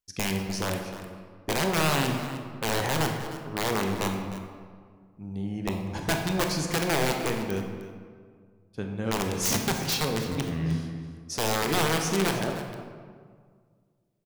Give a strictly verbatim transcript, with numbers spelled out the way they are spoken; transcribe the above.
this game was like, did I really, or I haven't really been needing, which is kind of a weird thing to, to notice, actually. So, yeah, we'll see what happens.